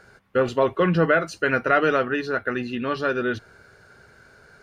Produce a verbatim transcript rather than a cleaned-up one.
Pels balcons oberts penetrava la brisa caliginosa de les nits.